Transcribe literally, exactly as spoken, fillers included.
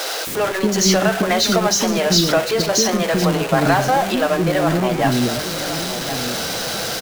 L'organització reconeix com a senyeres pròpies la senyera quadribarrada i la bandera vermella.